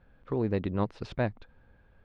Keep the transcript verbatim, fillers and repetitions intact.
Truly they did not suspect.